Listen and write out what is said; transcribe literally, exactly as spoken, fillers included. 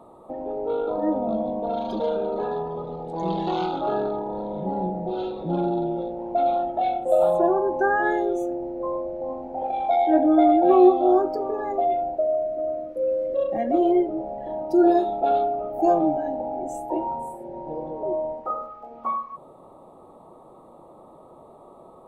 Sometimes I don't know how to play. I need to learn from my mistakes.